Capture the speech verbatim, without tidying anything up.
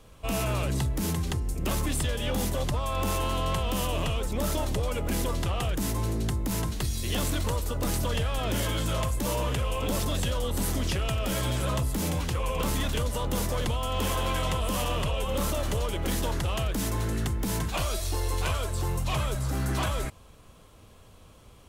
Да в веселье утопать, на том поле притоптать. Если просто так стоять, нельзя стоять, можно делу заскучать, нельзя скучать. Да в ядрен затор поймать, на том поле притоптать. Ать, ать, ать, ать.